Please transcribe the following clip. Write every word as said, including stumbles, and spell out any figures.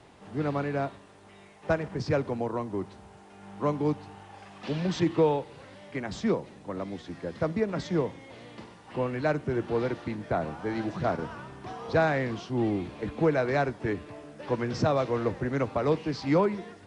de una manera tan especial como Ron Good. Ron Good, un músico que nació con la música, también nació con el arte de poder pintar, de dibujar. Ya en su escuela de arte comenzaba con los primeros palotes y hoy